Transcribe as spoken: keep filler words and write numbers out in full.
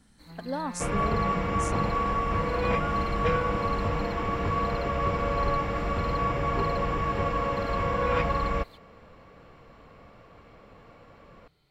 At last, the old man said,